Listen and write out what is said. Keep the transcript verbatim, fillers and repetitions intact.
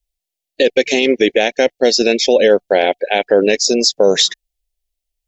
It became the backup presidential aircraft after Nixon's first.